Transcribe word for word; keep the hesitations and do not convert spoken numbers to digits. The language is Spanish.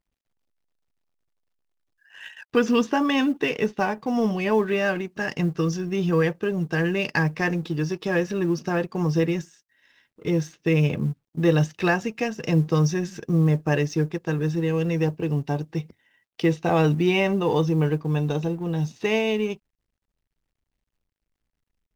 Pues justamente estaba como muy aburrida ahorita, entonces dije, voy a preguntarle a Karen, que yo sé que a veces le gusta ver como series, este, de las clásicas, entonces me pareció que tal vez sería buena idea preguntarte qué estabas viendo o si me recomendás alguna serie.